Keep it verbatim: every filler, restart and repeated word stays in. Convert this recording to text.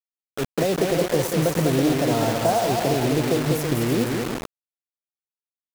ఇక్కడ ఇక్కడ symbol delete తర్వాత ఇక్కడ ఇండికేట్ ది స్పీడ్